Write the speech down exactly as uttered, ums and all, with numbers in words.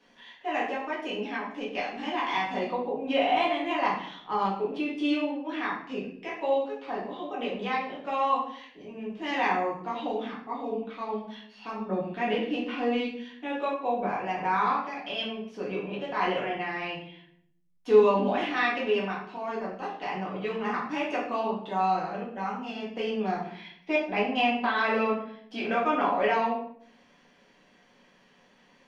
Thế là trong quá trình học thì cảm thấy là, à, thầy cô cũng dễ nên thế là, ờ, cũng chill chill cũng học, thì các cô, các thầy cũng hông có điểm danh nữa cơ. Ừm, thế là có hôm học, có hôm không, xong đùng cái đến khi thi, thế có cô bảo là "Đó, các em sử dụng những cái tài liệu này này, chừa mỗi hai cái bìa mặt thôi, còn tất cả nội dung là học hết cho cô." Trời ơi, lúc đó nghe tin mà sét đánh ngang tai luôn, chịu đâu có nổi đâu.